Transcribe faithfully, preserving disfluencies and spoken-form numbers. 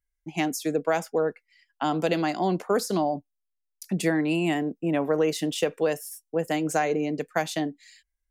enhanced through the breath work. Um, but in my own personal journey and, you know, relationship with, with anxiety and depression,